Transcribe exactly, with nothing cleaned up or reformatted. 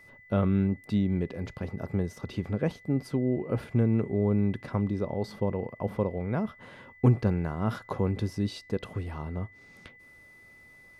ähm, die mit entsprechend administrativen Rechten zu öffnen, und kam dieser Ausforder- Aufforderung nach. Und danach konnte sich der Trojaner